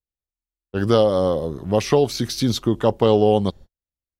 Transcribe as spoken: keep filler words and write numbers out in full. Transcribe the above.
Когда вошел в Сикстинскую капеллу, он